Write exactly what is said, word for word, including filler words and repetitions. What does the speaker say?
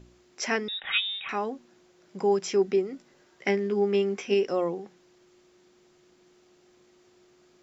Chan Hao, Goh Qiu Bin and Lu Ming Teh Earl.